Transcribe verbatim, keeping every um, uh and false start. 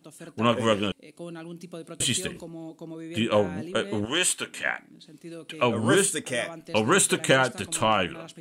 oferta eh, con algún tipo de protección como, como vivienda the, uh, libre. Aristocat. En el sentido que Aristocat. The tiger.